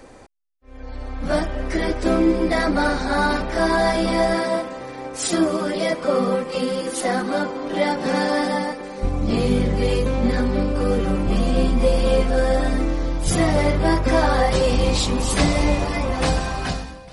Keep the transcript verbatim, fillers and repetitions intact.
वक्रतुण्ड महाकाय सूर्यकोटि समप्रभ निर्विघ्नं कुरु मे देव सर्वकार्येषु सर्वदा।